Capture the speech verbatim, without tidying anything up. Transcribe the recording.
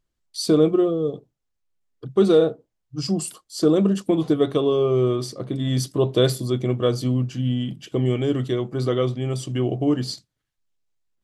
Você lembra. Pois é, justo. Você lembra de quando teve aquelas, aqueles protestos aqui no Brasil de, de caminhoneiro, que o preço da gasolina subiu horrores?